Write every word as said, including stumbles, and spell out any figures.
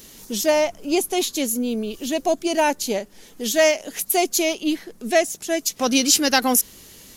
że jesteście z nimi, że popieracie, że chcecie ich wesprzeć. Podjęliśmy taką